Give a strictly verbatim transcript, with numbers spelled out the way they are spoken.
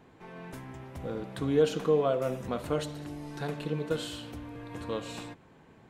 Uh, two years ago I ran my first ten kilometers. It was